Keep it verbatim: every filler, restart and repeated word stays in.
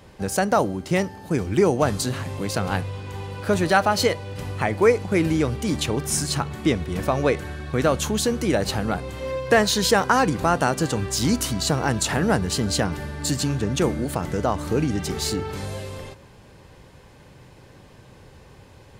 的三到五天会有六万只海龟上岸。科学家发现，海龟会利用地球磁场辨别方位，回到出生地来产卵。但是像阿里巴达这种集体上岸产卵的现象，至今仍旧无法得到合理的解释。